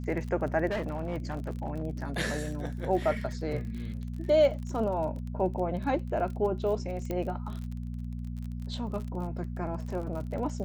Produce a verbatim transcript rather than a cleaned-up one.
てる人が誰々のお姉ちゃんとかお兄ちゃんとかいうの多かったしでその高校に入ったら校長先生があ小学校の時からお世話になってます